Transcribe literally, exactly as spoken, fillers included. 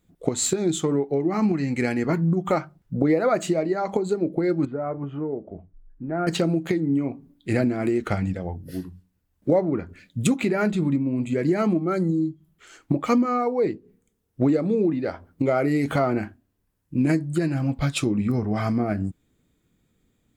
kw'ossa ensolo olwamulengera ne badduka. Bwe yalaba kye yali akoze mu kwebuzaabuza okwo n'akyamuka ennyo era n'aleekaanira waggulu. Wabula jjukira nti buli muntu yali amumanyi. Mukama we bwe yamuwulira ng'aleekaana n'ajja n'amupakya oluyi olw'amaanyi.